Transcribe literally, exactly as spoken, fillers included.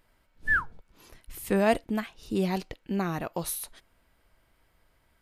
før den er helt nære oss.